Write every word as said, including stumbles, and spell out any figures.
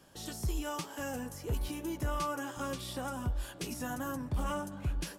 سیاحت یکی بیداره هر شب میزنم پر